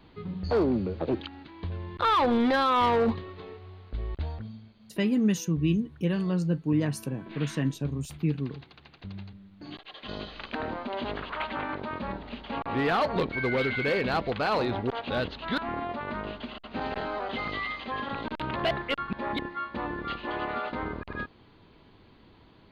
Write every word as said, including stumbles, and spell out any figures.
Oh no! Es feien més sovint eren les de pollastre, però sense rostir-lo. The outlook for the weather today in Apple Valley is that's good.